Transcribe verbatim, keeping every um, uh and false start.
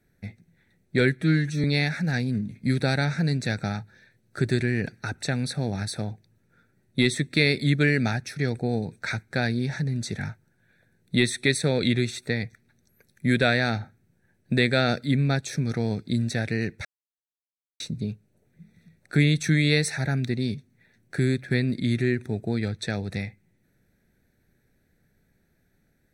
열둘 중에 하나인 유다라 하는 자가 그들을 앞장서 와서 예수께 입을 맞추려고 가까이 하는지라. 예수께서 이르시되 유다야 내가 입맞춤으로 인자를 받으시니 그의 주위의 사람들이 그 된 일을 보고 여짜오되